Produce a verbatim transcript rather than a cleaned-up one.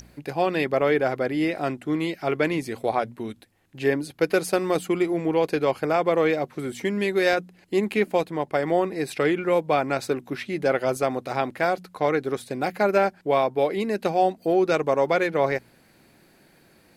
امتحان برای رهبری آنتونی آلبانیزی خواهد بود. جیمز پترسن مسئول امورات داخله برای اپوزیسیون میگوید اینکه فاطمه پیمان اسرائیل را به نسل کشی در غزه متهم کرد کار درست نکرده و با این اتهام او در برابر راه